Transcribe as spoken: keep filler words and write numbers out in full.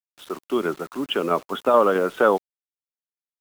strukture zaključena, postavljajo se